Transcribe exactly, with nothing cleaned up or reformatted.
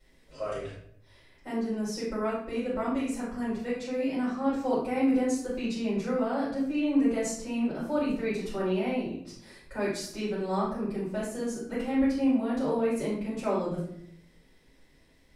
Played. And in the Super Rugby, the Brumbies have claimed victory in a hard-fought game against the Fijian Drua, defeating the guest team forty-three to twenty-eight. Coach Stephen Larkham confesses the Canberra team weren't always in control of the